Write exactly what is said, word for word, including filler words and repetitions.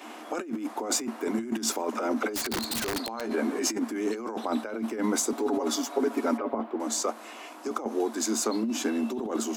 Pari viikkoa sitten Yhdysvaltain presidentti Joe Biden esiintyi Euroopan tärkeimmässä turvallisuuspolitiikan tapahtumassa, jokavuotisessa Münchenin turvallisuus